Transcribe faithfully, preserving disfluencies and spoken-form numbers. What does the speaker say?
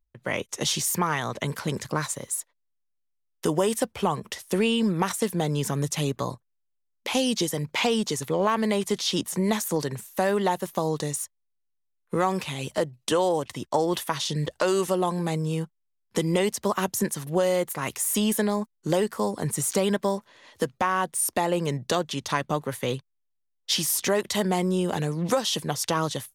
vibrate as she smiled and clinked glasses. The waiter plonked three massive menus on the table, pages and pages of laminated sheets nestled in faux leather folders. Ronke adored the old-fashioned overlong menu, the notable absence of words like seasonal, local, and sustainable, the bad spelling and dodgy typography. She stroked her menu and a rush of nostalgia